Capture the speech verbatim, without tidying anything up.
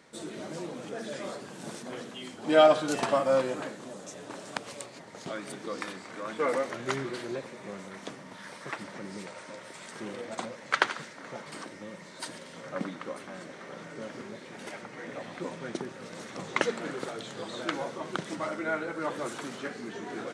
Yeah, I'll have to do the back there, yeah. Oh, he's got you. Sorry, mate. I knew that the electric line was fucking twenty minutes. Oh, we've got a hand. I've got a very good one. I'll come back every now and every afternoon, just inject me with something.